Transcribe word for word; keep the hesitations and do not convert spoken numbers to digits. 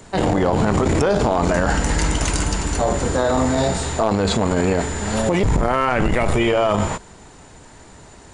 There we go. And put this on there. Oh, put that on this? On this one there, yeah. Well, you, all right, we got the... Um,